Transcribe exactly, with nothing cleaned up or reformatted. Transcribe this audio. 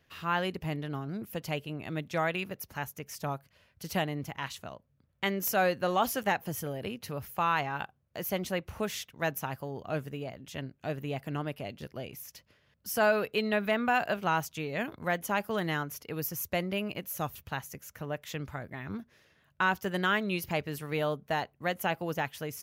highly dependent on for taking a majority of its plastic stock to turn into asphalt. And so the loss of that facility to a fire essentially pushed REDcycle over the edge, and over the economic edge at least. So in November of last year, REDcycle announced it was suspending its soft plastics collection program after the Nine newspapers revealed that REDcycle was actually